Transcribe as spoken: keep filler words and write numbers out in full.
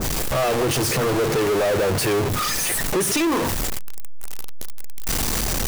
uh, which is kind of what they relied on too. This team,